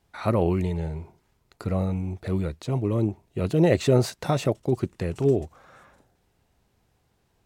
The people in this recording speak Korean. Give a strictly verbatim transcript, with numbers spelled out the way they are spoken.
잘 어울리는 그런 배우였죠. 물론 여전히 액션 스타셨고 그때도